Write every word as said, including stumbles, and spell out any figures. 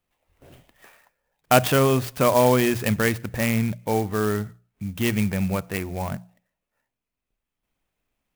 I chose to always embrace the pain over giving them what they want.